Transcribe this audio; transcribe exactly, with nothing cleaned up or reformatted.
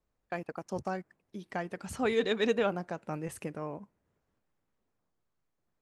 会とか都大会とかそういうレベルではなかったんですけど、